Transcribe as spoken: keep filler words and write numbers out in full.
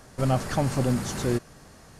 have enough confidence to